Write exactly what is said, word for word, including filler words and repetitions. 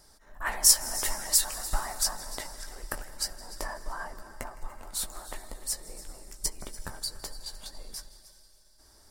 I assume the Chinese from the pipes and the Chinese reclaims in his dead life and Calpano smarter to the city of the cause of